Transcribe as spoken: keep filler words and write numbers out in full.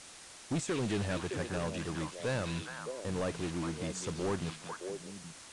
We certainly didn't have the technology to reach them, and likely we would be subordinate.